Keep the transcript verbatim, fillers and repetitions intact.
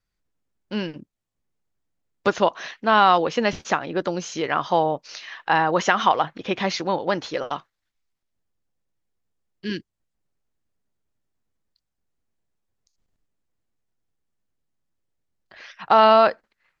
嗯。不错，那我现在想一个东西，然后，呃，我想好了，你可以开始问我问题了。嗯，呃，